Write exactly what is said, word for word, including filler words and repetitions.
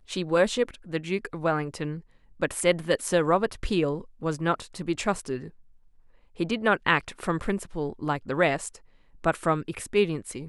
She worshipped the Duke of Wellington, but said that Sir Robert Peel was not to be trusted. He did not act from principle like the rest, but from expediency.